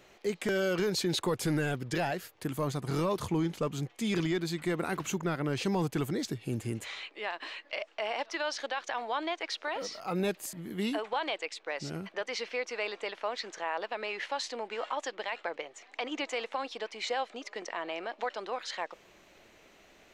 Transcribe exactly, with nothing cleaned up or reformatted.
Ik uh, run sinds kort een uh, bedrijf. De telefoon staat roodgloeiend, loopt als een tierenlier. Dus ik uh, ben eigenlijk op zoek naar een uh, charmante telefoniste. Hint, hint. Ja, uh, hebt u wel eens gedacht aan OneNet Express? Uh, Annette wie? Uh, OneNet Express. Ja. Dat is een virtuele telefooncentrale waarmee u vast en mobiel altijd bereikbaar bent. En ieder telefoontje dat u zelf niet kunt aannemen, wordt dan doorgeschakeld.